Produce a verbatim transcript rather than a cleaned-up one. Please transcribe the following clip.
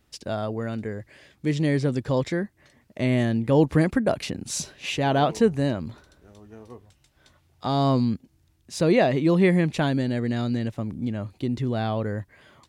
Uh, we're under Visionaries of the Culture and Gold Print Productions. Shout out to them. No, no. Um, so yeah, you'll hear him chime in every now and then if I'm, you know, getting too loud or